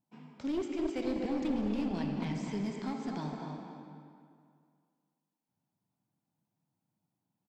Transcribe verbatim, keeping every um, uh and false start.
Please consider building a new one as soon as possible.